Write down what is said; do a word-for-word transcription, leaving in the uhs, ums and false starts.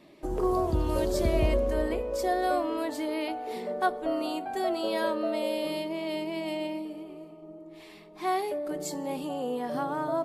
मुझे तो ले चलो मुझे अपनी दुनिया में, है कुछ नहीं यहाँ।